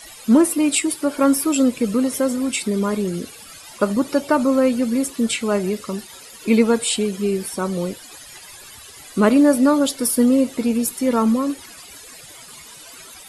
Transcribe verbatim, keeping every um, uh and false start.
Мысли и чувства француженки были созвучны Марине, как будто та была ее близким человеком или вообще ею самой. Марина знала, что сумеет перевести роман